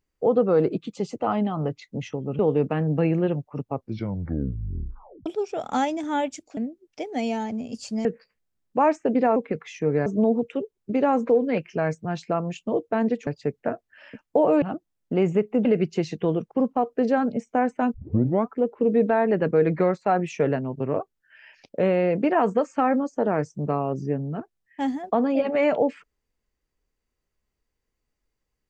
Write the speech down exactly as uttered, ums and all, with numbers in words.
O da böyle iki çeşit aynı anda çıkmış olur. Oluyor. Ben bayılırım kuru patlıcan dolma. Olur, aynı harcı koyun, değil mi yani içine? Evet. Varsa biraz çok yakışıyor. Biraz nohutun biraz da onu eklersin, haşlanmış nohut. Bence çok gerçekten. O öyle lezzetli bile bir çeşit olur. Kuru patlıcan istersen kuru kuru biberle de böyle görsel bir şölen olur o. Ee, biraz da sarma sararsın daha az yanına. Hı hı. Ana yemeğe of